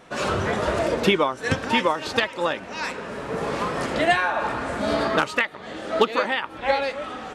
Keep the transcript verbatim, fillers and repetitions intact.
T-bar, T-bar, stack the leg. Get out! Now stack them. Look for a half. Got it.